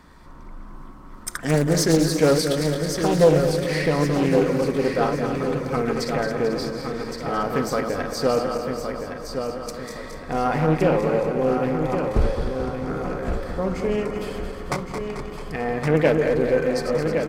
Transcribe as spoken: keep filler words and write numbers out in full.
And this is just kind of showing you a little bit about the components, characters, uh, things like that. So, things like that. So, uh, here we go. Uh, here we go. Uh, project, project, and here we go. The editor is here we go.